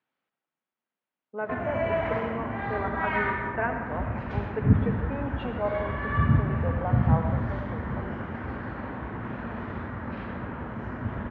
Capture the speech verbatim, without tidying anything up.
La vita esprimo de la administranto montriĝis tiu ĉi vortoj sufiĉe videbla kaŭzo konduto.